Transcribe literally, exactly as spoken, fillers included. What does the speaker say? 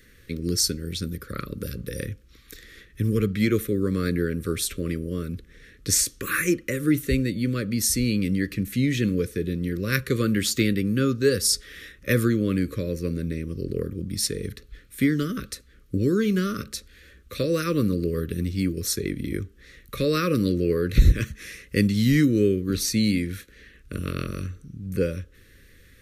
listeners in the crowd that day. And what a beautiful reminder in verse twenty-one. Despite everything that you might be seeing and your confusion with it and your lack of understanding, know this: everyone who calls on the name of the Lord will be saved. Fear not, worry not. Call out on the Lord and he will save you. Call out on the Lord and you will receive uh, the